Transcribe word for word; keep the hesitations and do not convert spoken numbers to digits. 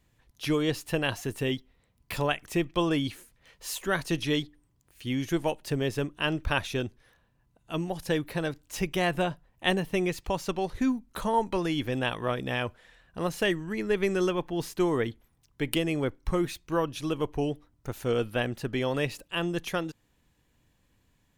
Joyous tenacity, collective belief, strategy, fused with optimism and passion. A motto kind of together, anything is possible. Who can't believe in that right now? And I'll say reliving the Liverpool story, beginning with post-Brodge Liverpool, preferred them to be honest, and the trans